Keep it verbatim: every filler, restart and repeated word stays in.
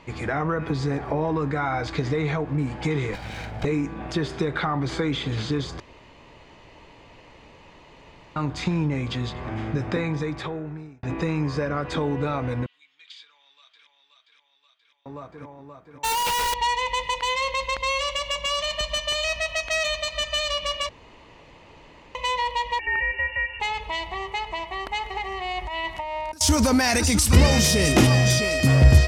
I represent all the guys because they helped me get here. They just their conversations, just young teenagers, the things they told me, the things that I told them, and we mix it all up, it all up, it all up, it all up, it all up. Truthmatic explosion.